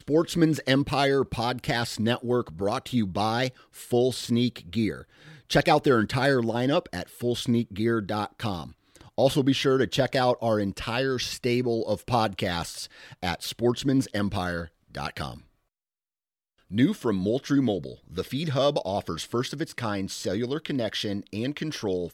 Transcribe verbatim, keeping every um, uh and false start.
Sportsman's Empire Podcast Network, brought to you by Full Sneak Gear. Check out their entire lineup at full sneak gear dot com. Also be sure to check out our entire stable of podcasts at sportsmans empire dot com. New from Moultrie Mobile, the Feed Hub offers first-of-its-kind cellular connection and control